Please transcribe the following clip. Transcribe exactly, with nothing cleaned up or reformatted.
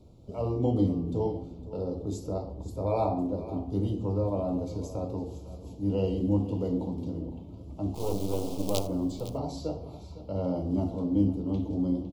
Al momento eh, questa, questa valanga, il pericolo della valanga sia stato, direi, molto ben contenuto. Ancora il livello di guardia non si abbassa, eh, naturalmente noi come